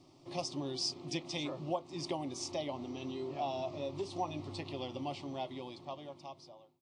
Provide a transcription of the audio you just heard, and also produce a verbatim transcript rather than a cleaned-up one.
Customers dictate sure. what is going to stay on the menu. Yeah. Uh, uh, this one in particular, the mushroom ravioli, is probably our top seller.